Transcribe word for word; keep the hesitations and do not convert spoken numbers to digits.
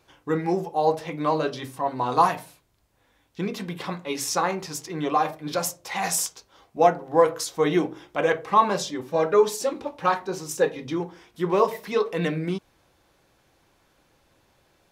remove all technology from my life. You need to become a scientist in your life and just test what works for you. But I promise you, for those simple practices that you do, you will feel an immediate